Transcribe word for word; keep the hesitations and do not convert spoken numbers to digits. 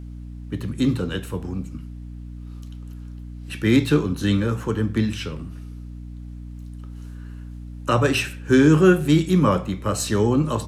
mit dem Internet verbunden. Ich bete und singe vor dem Bildschirm. Aber ich höre wie immer die Passion aus